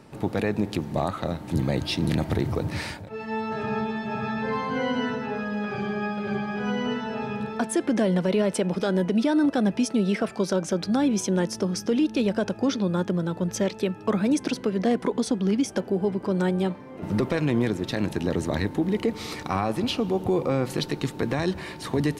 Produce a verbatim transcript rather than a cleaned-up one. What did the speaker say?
Попередників Баха в Німеччині, наприклад. А це педальна варіація Богдана Дем'яненка на пісню «Їхав козак за Дунай» вісімнадцятого століття, яка також лунатиме на концерті. Органіст розповідає про особливість такого виконання. До певної міри, звичайно, це для розваги публіки, а з іншого боку, все ж таки в педаль сходять